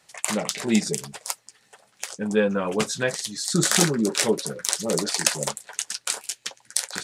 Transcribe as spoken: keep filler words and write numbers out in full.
not pleasing. And then uh, what's next? Susumu Yokota. Oh, this is uh, just